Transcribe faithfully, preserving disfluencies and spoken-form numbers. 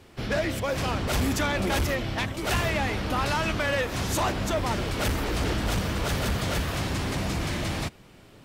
এই শয়তান বিজয়ের কাছে একটাই আই, দালাল মেরে সহ্য মারো।